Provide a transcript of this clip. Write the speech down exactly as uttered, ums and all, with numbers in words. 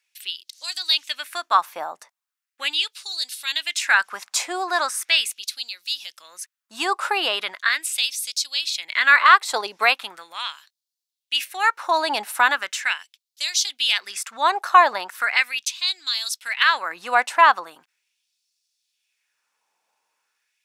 feet, or the length of a football field. When you pull in front of a truck with too little space between your vehicles, you create an unsafe situation and are actually breaking the law. Before pulling in front of a truck, there should be at least one car length for every ten miles per hour you are traveling.